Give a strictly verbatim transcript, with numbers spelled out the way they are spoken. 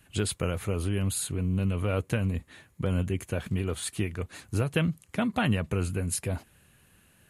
że sparafrazuję słynne nowe Ateny Benedykta Chmielowskiego. Zatem kampania prezydencka